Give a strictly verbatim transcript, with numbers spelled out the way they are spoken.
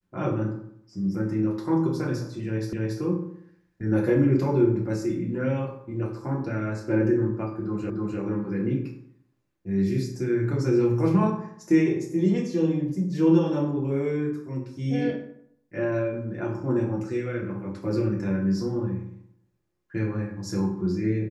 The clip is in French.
Ah, vingt vingt et une heures trente comme ça, on est sorti du res du resto et on a quand même eu le temps de de passer une heure, une heure trente à se balader dans le parc, dans le jar dans le jardin botanique et juste, heu, comme ça, genre franchement, c'était c'était limite genre une petite journée en amoureux, tranquille, Mmh. hem et après on est rentré, ouais, vers vingt-trois heures, on était à la maison et après ouais, on s'est reposés.